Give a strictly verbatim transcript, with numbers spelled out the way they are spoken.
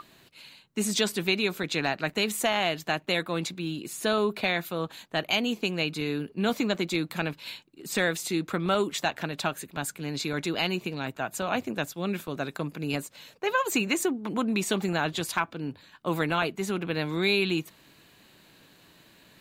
This is just a video for Gillette. Like, they've said that they're going to be so careful that anything they do, nothing that they do kind of serves to promote that kind of toxic masculinity or do anything like that. So I think that's wonderful that a company has, they've obviously, this wouldn't be something that would just happen overnight. This would have been a really